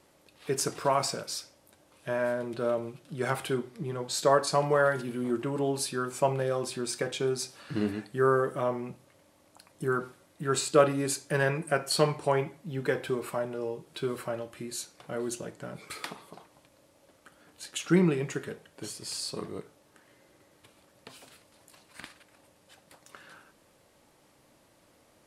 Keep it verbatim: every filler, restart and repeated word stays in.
it's a process. And um, you have to, you know, start somewhere. You do your doodles, your thumbnails, your sketches, mm-hmm. your um, your your studies, and then at some point you get to a final to a final piece. I always like that. It's extremely intricate. This is so good.